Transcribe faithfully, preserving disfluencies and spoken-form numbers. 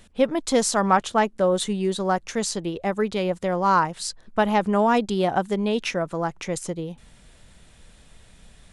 Hypnotists are much like those who use electricity every day of their lives, but have no idea of the nature of electricity.